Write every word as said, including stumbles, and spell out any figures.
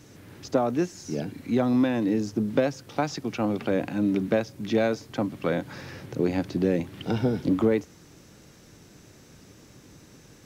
Star, this yeah. young man is the best classical trumpet player and the best jazz trumpet player that we have today. Uh-huh. Great.